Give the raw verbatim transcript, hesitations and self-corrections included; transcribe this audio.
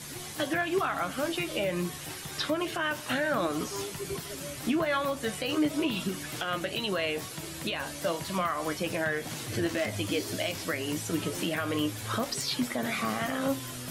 Girl, you are one hundred twenty-five pounds. You weigh almost the same as me. Um, but anyway, yeah, so tomorrow we're taking her to the vet to get some x-rays so we can see how many pups she's gonna have.